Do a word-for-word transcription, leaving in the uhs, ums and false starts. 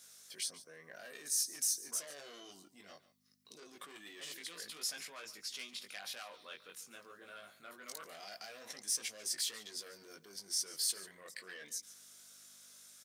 or something. Uh, it's it's it's right. all you know. The liquidity issues. And if it goes right? to a centralized exchange to cash out, like that's never gonna never gonna work. Well, I, I don't think the centralized exchanges are in the business of serving North Koreans.